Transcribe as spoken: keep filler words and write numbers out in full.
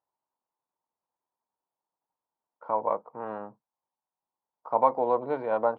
Kabak, hımm. Kabak olabilir ya. Ben